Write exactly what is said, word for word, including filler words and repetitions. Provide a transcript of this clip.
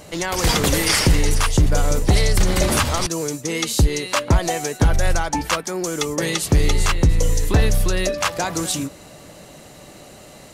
Hang out with the richest, she bout her business, I'm doing big shit. I never thought that I'd be fucking with a rich bitch. Flip, flip, got Gucci.